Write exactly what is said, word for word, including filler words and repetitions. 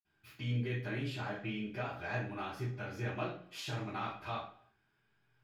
Team کے تئیں شائقین کا غیر مناسب طرز عمل شرمناک تھا۔